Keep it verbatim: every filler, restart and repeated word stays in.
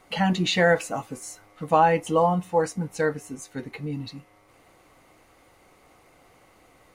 The County Sheriff's Office provides law enforcement services for the community.